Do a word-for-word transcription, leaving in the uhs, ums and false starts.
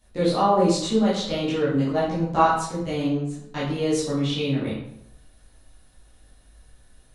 There's always too much danger of neglecting thoughts for things, ideas for machinery.